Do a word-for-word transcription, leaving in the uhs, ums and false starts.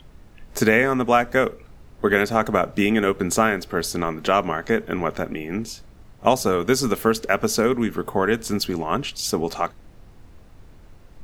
Today on The Black Goat, we're going to talk about being an open science person on the job market and what that means. Also, this is the first episode we've recorded since we launched, so we'll talk